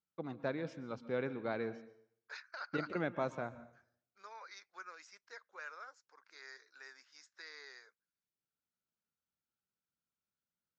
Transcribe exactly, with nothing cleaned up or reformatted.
Comentarios en los peores lugares. Siempre me pasa. No, y bueno, ¿y sí te acuerdas? Porque le dijiste